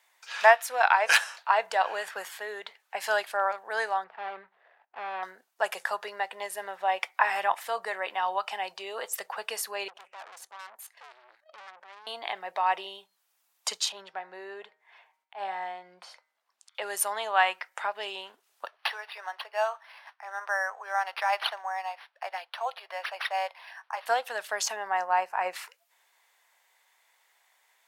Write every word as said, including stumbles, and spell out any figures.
That's what I've I've dealt with with food. I feel like for a really long time, um, like a coping mechanism of like, I don't feel good right now. What can I do? It's the quickest way to get that response in my brain and my body to change my mood. And it was only like probably what, two or three months ago. I remember we were on a drive somewhere, and I and I told you this. I said I feel like for the first time in my life, I've